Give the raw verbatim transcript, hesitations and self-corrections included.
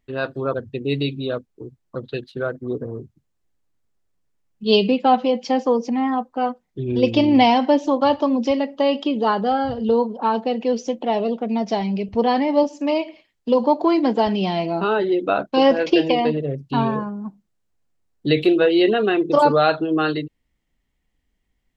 यार पूरा करके दे देगी आपको, सबसे अच्छी बात ये रहेगी। ये भी काफी अच्छा सोचना है आपका। लेकिन हम्म। नया बस होगा तो मुझे लगता है कि ज्यादा लोग आकर के उससे ट्रेवल करना चाहेंगे। पुराने बस में लोगों को ही मजा नहीं आएगा। हाँ ये बात तो पर खैर ठीक कहीं है। कहीं रहती है। हाँ। लेकिन वही है ना मैम, कि तो आप। शुरुआत में मान लीजिए